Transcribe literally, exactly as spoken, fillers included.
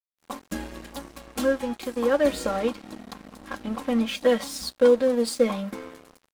moving to the other side and finish this, we'll do the same.